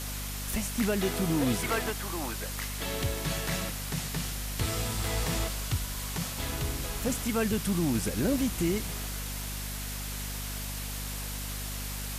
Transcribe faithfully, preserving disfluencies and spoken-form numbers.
Festival de Toulouse. Festival de Toulouse. Festival de Toulouse, l'invité.